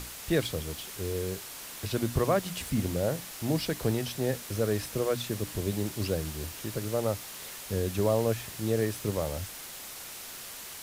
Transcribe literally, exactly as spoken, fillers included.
Pierwsza rzecz. Żeby prowadzić firmę, muszę koniecznie zarejestrować się w odpowiednim urzędzie, czyli tak zwana działalność nierejestrowana.